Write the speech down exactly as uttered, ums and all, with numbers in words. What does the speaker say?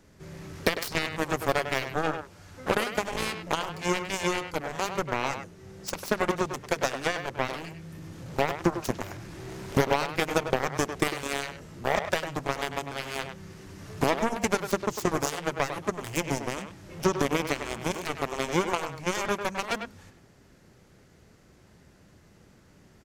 तेरे शरीर में जो फर्क है वो। और एक हमने बात की है कि ये कोरोना के बाद सबसे बड़ी जो दिक्कत आई है, व्यापारी बहुत टूट चुका है। व्यापार के अंदर बहुत दिक्कतें आई हैं, बहुत टाइम दुकानें बन रही हैं। गवर्नमेंट की तरफ से कुछ सुविधाएं व्यापारी को नहीं दी गई जो देनी चाहिए थी। एक हमने ये मांग की और एक हमने